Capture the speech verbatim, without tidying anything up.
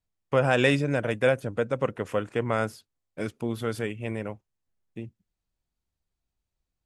Pues a él le dicen el rey de la champeta porque fue el que más expuso ese género. Sí.